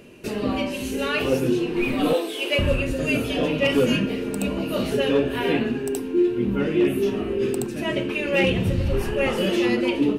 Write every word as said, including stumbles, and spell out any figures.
Did you slice? You then got your soya ginger dressing. You got some um, turnip puree and some little squares of turnip.